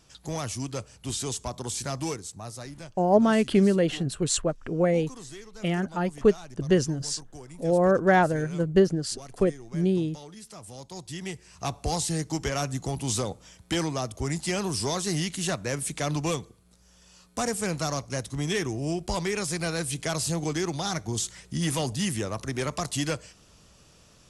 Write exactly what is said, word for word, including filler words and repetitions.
com a ajuda dos seus patrocinadores. Mas ainda all my accumulations were swept away, and I quit the business, or rather, the business quit me. Paulista volta ao time após se recuperar de contusão. Pelo lado corintiano, Jorge Henrique já deve ficar no banco. Para enfrentar o Atlético Mineiro, o Palmeiras ainda deve ficar sem o goleiro Marcos e Valdívia na primeira partida.